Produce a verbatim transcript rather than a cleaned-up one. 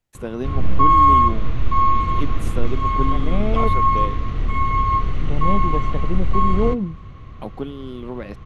بتستخدمه كل يوم. ايه بتستخدمه كل جماد عشر دقايق؟ جماد وبستخدمه كل يوم او كل ربع